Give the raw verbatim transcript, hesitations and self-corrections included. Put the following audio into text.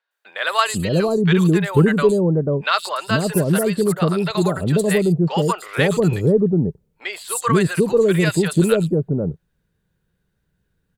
నెలవారీ బిల్లు పెరుగుతూనే ఉండటం, నాకు అందాల్సిన సర్వీస్ కూడా అందకపోవడం చూస్తే కోపం రేగుతుంది. మీ సూపర్వైజర్కు ఫిర్యాదు చేస్తున్నాను.